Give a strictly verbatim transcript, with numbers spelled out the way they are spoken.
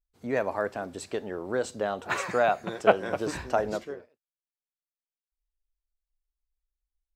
you have a hard time just getting your wrist down to the strap to just tighten up.